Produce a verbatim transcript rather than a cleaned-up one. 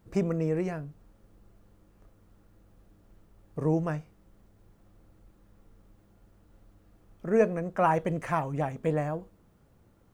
พิมณีหรือยังรู้ไหมเรื่องนั้นกลายเป็นข่าวใหญ่ไปแล้ว